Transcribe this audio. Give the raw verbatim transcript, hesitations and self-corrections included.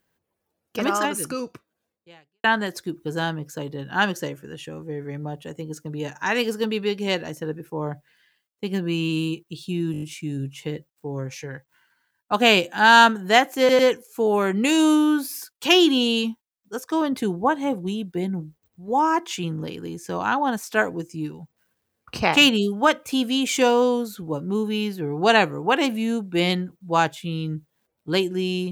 Get I'm all excited. The scoop. Yeah, get on that scoop because I'm excited. I'm excited for the show very, very much. I think it's gonna be a. I think it's gonna be a big hit. I said it before. I think it'll be a huge, huge hit for sure. Okay, um, that's it for news. Katie, let's go into what have we been watching lately. So I want to start with you. Okay. Katie, what T V shows, what movies, or whatever, what have you been watching lately?